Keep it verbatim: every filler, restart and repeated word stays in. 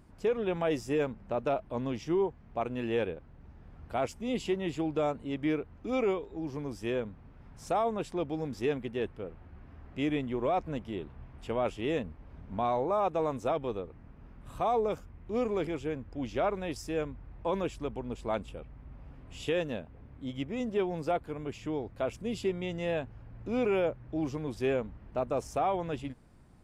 Терлі майзем тада анужу парнелері. Кашны шене жылдан ебір ұры ұлжынызем, саунышлы бұлымзем кедетпір. Пирен юратны кел, чывашен, малла адалан забыдыр. Халық ұрлығы жын пужарнайсем, онышлы бұрнышланчар. Шене, игибенде унза кірмішул, кашны шемене ұры ұлжынызем, тада сауны жил.